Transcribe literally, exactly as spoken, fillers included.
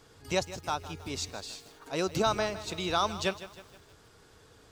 मध्यस्थता की पेशकश। अयोध्या में श्री राम जन्म